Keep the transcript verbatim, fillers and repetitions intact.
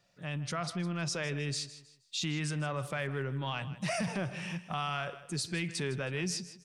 And trust me when I say this, she is another favourite of mine uh, to speak to, that is.